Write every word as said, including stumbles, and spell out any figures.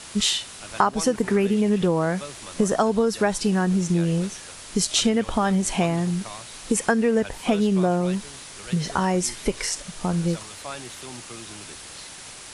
opposite the grating in the door, his elbows resting on his knees, his chin upon his hand, his underlip hanging low, and his eyes fixed upon Vic.